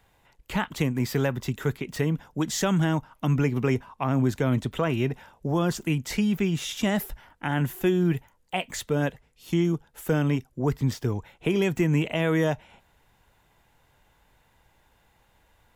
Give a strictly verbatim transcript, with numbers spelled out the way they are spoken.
Captain the celebrity cricket team, which somehow, unbelievably, I was going to play in, was the T V chef and food expert Hugh Fearnley-Whittingstall. He lived in the area.